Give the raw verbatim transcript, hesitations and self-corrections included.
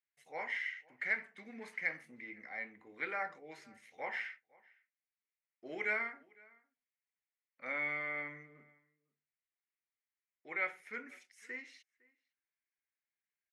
Frosch, du, kämpf, du musst kämpfen gegen einen Gorilla-großen Frosch oder, ähm, oder fünfzig